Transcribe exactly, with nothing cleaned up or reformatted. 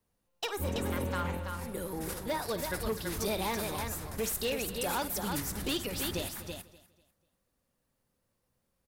It was a different star. No, that one's for poking dead animals. For scaring dogs, we use bigger sticks.